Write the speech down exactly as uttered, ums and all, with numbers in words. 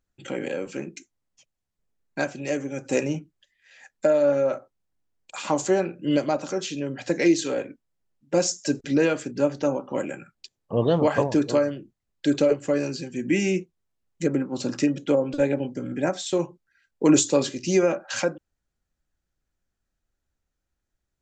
كايري ايرفينج. عارف ان ايرفينج الثاني آه حرفيا ما اعتقدش انه محتاج اي سؤال. بست بلاير في الدرافت ده هو كواي لينارد. واحد تو تايم تو تايم فاينلز ام في بي، جاب البطولتين بتوعهم ده جابهم بنفسه، اول ستارز كتيره، خد